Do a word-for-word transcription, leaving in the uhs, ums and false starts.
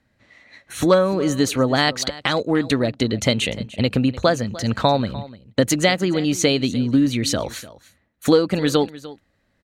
Flow is this relaxed, outward-directed attention, and it can be pleasant and calming. That's exactly when you say that you lose yourself. Flow can result